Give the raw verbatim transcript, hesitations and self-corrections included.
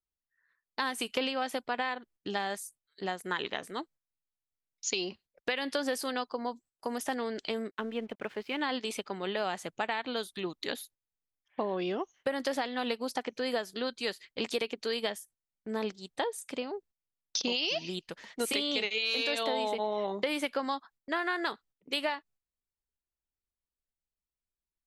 Así que le iba a separar las, las nalgas, ¿no? Sí, Pero entonces uno como, como está en un en ambiente profesional, dice cómo le va a separar los glúteos. obvio. Pero entonces a él no le gusta que tú digas glúteos, él quiere que tú digas nalguitas, creo, o ¿Qué? culito. No te Sí, entonces te dice, creo. te dice como, no, no, no, diga